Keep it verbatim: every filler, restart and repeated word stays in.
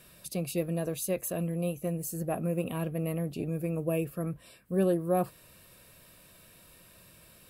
You have another six underneath, and this is about moving out of an energy, moving away from really rough